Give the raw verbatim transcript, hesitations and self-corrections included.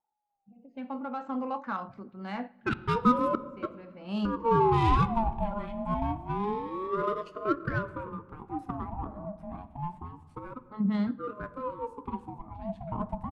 Sem comprovação do local, tudo, né? Ser do evento. Uhum.